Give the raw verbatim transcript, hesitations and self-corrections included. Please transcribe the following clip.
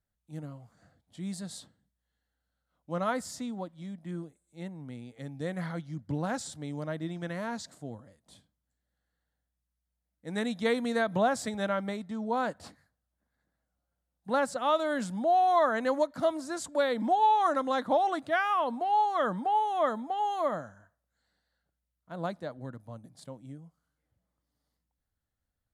you know, Jesus, when I see what you do in me and then how you bless me when I didn't even ask for it. And then he gave me that blessing that I may do what? Bless others more. And then what comes this way? More. And I'm like, holy cow, more, more, more. I like that word abundance, don't you?